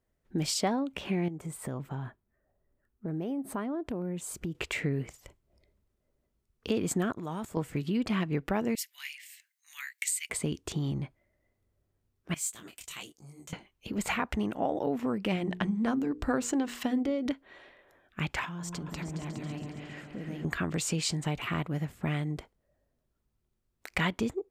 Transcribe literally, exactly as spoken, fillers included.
Michelle Karen De Silva. Remain silent or speak truth. It is not lawful for you to have your brother's wife. Mark six eighteen. My stomach tightened. It was happening all over again. Another person offended. I tossed and turned that night, relaying conversations I'd had with a friend. God didn't